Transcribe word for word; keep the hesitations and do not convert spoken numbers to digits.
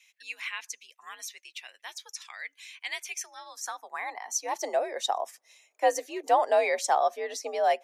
you have to be honest with each other. That's what's hard. And that takes a level of self-awareness. You have to know yourself. Because if you don't know yourself, you're just going to be like,